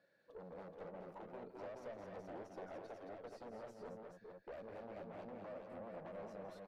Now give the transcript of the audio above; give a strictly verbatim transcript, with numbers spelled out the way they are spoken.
Und, und, und meine Kumpel saß dann, und die erste Halbzeit passieren lassen. Die eine Runde am Anfang war, aber das muss